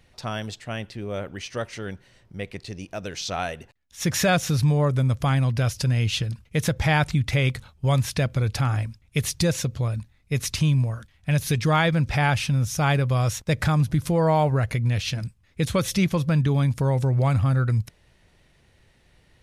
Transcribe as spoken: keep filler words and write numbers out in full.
times trying to uh, restructure and make it to the other side. Success is more than the final destination. It's a path you take one step at a time. It's discipline. It's teamwork. And it's the drive and passion inside of us that comes before all recognition. It's what Stifel's been doing for over one hundred